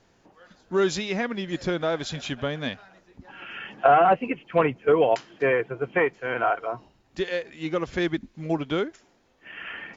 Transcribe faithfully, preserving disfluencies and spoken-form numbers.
Rosie, how many have you turned over since you've been there? Uh, I think it's twenty-two off, yeah, so it's a fair turnover. Do, uh, you got a fair bit more to do?